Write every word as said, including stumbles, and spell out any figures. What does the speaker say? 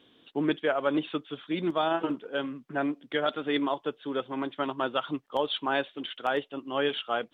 womit wir aber nicht so zufrieden waren. Und ähm, dann gehört das eben auch dazu, dass man manchmal nochmal Sachen rausschmeißt und streicht und neue schreibt.